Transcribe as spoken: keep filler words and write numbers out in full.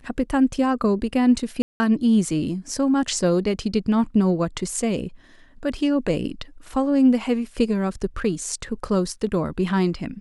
Capitan Tiago began to feel uneasy, so much so that he did not know what to say, but he obeyed, following the heavy figure of the priest who closed the door behind him.